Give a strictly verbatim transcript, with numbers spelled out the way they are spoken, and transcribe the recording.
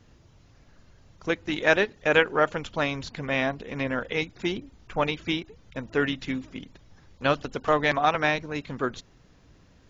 Click the Edit, Edit Reference Planes command and enter eight feet, twenty feet, and thirty-two feet. Note that the program automatically converts